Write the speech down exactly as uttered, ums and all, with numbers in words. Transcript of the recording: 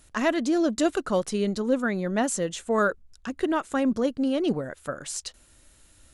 I had a deal of difficulty in delivering your message, for I could not find Blakeney anywhere at first.